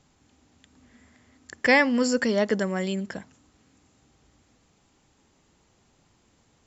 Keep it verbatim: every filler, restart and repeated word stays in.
какая музыка ягода малинка